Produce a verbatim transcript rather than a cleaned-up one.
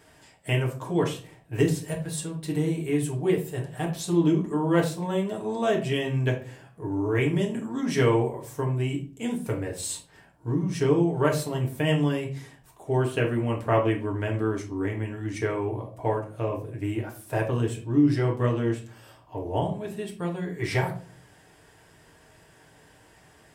And of course, this episode today is with an Absolute Wrestling legend, Raymond Rougeau from the infamous Rougeau wrestling family. Of course, everyone probably remembers Raymond Rougeau, a part of the fabulous Rougeau brothers, along with his brother Jacques.